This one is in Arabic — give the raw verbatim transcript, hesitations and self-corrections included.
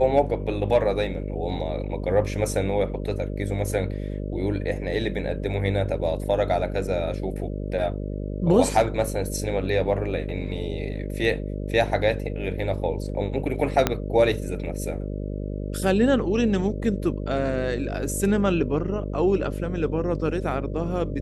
هو معجب باللي بره دايما، هو ما ما جربش مثلا ان هو يحط تركيزه مثلا ويقول احنا ايه اللي بنقدمه هنا، طب اتفرج على كذا اشوفه بتاع. هو بص، حابب مثلا السينما اللي هي بره لان فيها فيها حاجات غير هنا خالص، او ممكن يكون حابب الكواليتي ذات نفسها. خلينا نقول ان ممكن تبقى السينما اللي بره او الافلام اللي بره طريقة عرضها